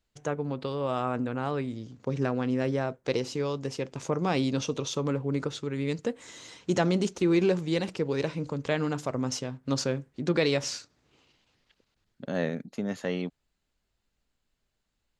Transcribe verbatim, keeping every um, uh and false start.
está como todo abandonado y pues la humanidad ya pereció de cierta forma y nosotros somos los únicos sobrevivientes. Y también distribuir los bienes que pudieras encontrar en una farmacia, no sé. ¿Y tú qué harías? Eh, tienes ahí